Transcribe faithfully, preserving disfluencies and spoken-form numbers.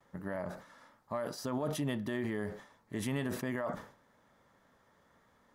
graph. All right, so what you need to do here is you need to figure out